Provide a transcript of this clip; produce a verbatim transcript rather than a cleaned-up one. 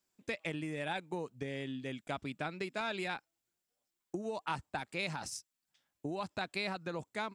el liderazgo del, del capitán de Italia, hubo hasta quejas. Hubo hasta quejas de los,